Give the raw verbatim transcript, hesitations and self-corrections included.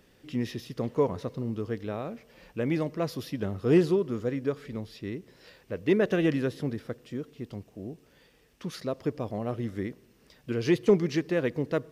qui nécessite encore un certain nombre de réglages, la mise en place aussi d'un réseau de valideurs financiers, la dématérialisation des factures qui est en cours, tout cela préparant l'arrivée de la gestion budgétaire et comptable